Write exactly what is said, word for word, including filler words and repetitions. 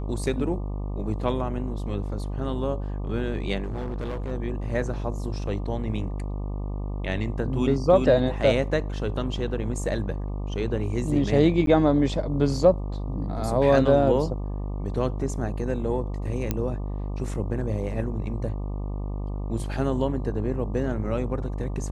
وصدره وبيطلع منه اسمه ده. فسبحان الله يعني هو بيطلعه كده بيقول هذا حظ الشيطان منك. يعني انت طول بالظبط طول يعني انت حياتك شيطان مش هيقدر يمس قلبك، مش هيقدر يهز مش ايمانك. هيجي جنب مش بالظبط هو سبحان ده الله بص- بتقعد تسمع كده اللي هو بتتهيأ اللي هو شوف ربنا بيهيئها له من امتى. وسبحان الله من تدابير ربنا لما رأي برضك تركز